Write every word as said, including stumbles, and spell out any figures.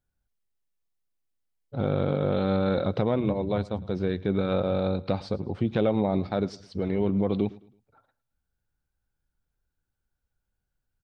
آه، اتمنى والله صفقة زي كده تحصل، وفي كلام عن حارس اسبانيول برضو.